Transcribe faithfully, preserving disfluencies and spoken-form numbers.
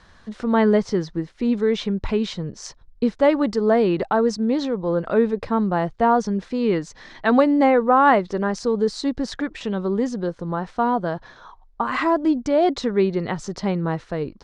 for my letters with feverish impatience. If they were delayed, I was miserable and overcome by a thousand fears, and when they arrived and I saw the superscription of Elizabeth or my father, I hardly dared to read and ascertain my fate.